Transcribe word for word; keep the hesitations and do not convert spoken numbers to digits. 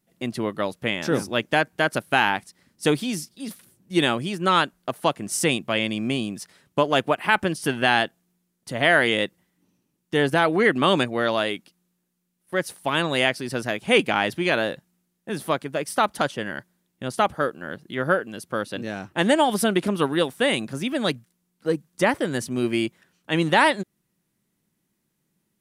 into a girl's pants. True. Like that that's a fact. So he's he's you know, he's not a fucking saint by any means. But like what happens to that to Harriet, there's that weird moment where like Fritz finally actually says like, "Hey guys, we gotta this is fucking like stop touching her. You know, stop hurting her. You're hurting this person." Yeah. And then all of a sudden it becomes a real thing because even like like death in this movie, I mean that